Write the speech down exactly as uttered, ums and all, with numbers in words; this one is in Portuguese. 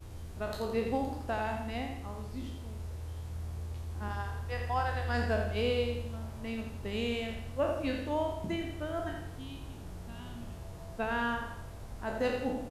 para poder voltar, né, aos estudos. A memória não é mais a mesma, nem o tempo. Assim, eu estou tentando aqui, tá, até porque